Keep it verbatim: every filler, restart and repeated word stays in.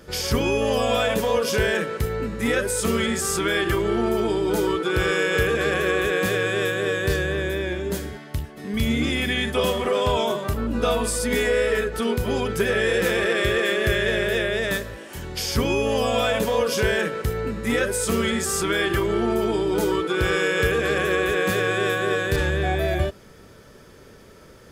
Čuvaj Bože djecu i sve ljude, mir i dobro da u svijetu bude. Čuvaj Bože djecu i sve ljude.